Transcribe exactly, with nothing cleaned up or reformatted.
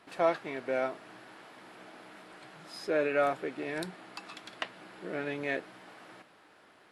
talking about. Set it off again, running at